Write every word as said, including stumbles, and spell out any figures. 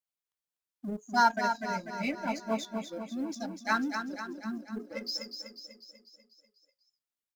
Ho fa preferentment als boscos rotunds amb camps de fusta.